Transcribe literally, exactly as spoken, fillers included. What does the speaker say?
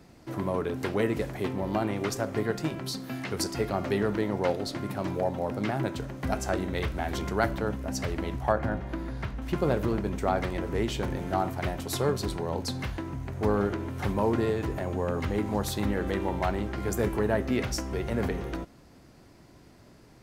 Promoted, the way to get paid more money was to have bigger teams. It was to take on bigger and bigger roles and become more and more of a manager. That's how you made managing director, that's how you made partner. People that have really been driving innovation in non-financial services worlds were promoted and were made more senior, made more money because they had great ideas, they innovated.